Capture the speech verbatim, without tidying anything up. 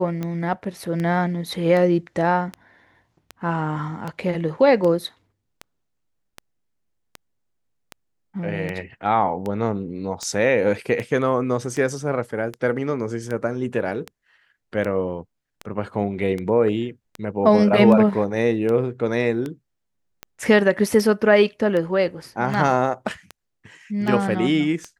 con una persona, no sé, adicta a, a, que a los juegos. A ver, Eh, ah, bueno, no sé, es que, es que no, no sé si a eso se refiere al término, no sé si sea tan literal, pero, pero pues con un Game Boy me puedo o un poner a Game jugar Boy. con ellos, con él. Es que verdad que usted es otro adicto a los juegos. No, Ajá, yo no, no, no. feliz.